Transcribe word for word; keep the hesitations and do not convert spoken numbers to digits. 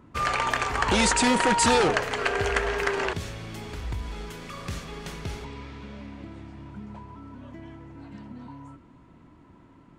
He's two for two.